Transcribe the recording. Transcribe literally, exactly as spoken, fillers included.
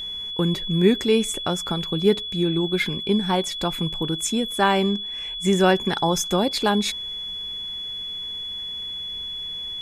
und möglichst aus kontrolliert biologischen Inhaltsstoffen produziert sein. Sie sollten aus Deutschland